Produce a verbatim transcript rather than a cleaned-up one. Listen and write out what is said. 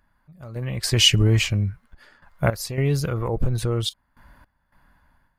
A Linux distribution, a series of open source